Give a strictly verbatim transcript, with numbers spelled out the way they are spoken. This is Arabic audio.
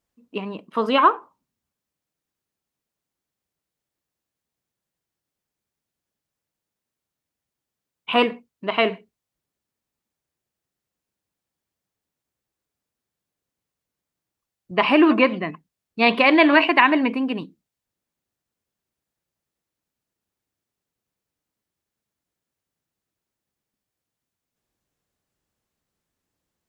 يعني فظيعة؟ حلو، ده حلو. ده حلو جدًا، يعني كأن الواحد عامل ميتين جنيه.